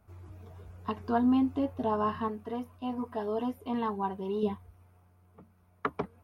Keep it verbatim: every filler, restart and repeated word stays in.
Actualmente trabajan tres educadores en la guardería.